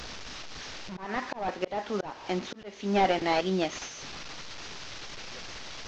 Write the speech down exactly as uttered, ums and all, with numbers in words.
Banaka bat geratu da entzule finarena eginez.